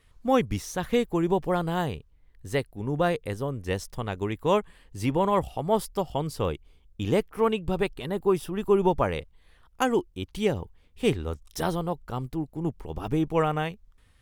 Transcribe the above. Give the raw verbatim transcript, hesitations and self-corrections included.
মই বিশ্বাসেই কৰিব পৰা নাই যে কোনোবাই এজন জ্যেষ্ঠ নাগৰিকৰ জীৱনৰ সমস্ত সঞ্চয় ইলেক্ট্ৰনিকভাৱে কেনেকৈ চুৰি কৰিব পাৰে আৰু এতিয়াও সেই লজ্জাজনক কামটোৰ কোনো প্ৰভাৱেই পৰা নাই।